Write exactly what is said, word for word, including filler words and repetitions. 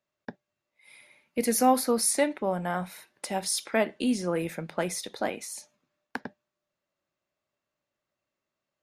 It is also simple enough to have spread easily from place to place.